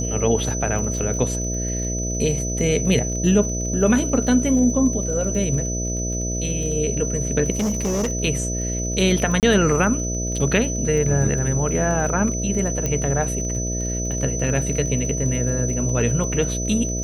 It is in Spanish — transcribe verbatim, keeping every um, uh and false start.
no lo usas para una sola cosa. Este, mira, lo, lo más importante en un computador gamer, eh, lo principal que tienes que ver es el tamaño del RAM, ¿ok? De la, de la memoria RAM y de la tarjeta gráfica. La tarjeta gráfica tiene que tener, digamos, varios núcleos y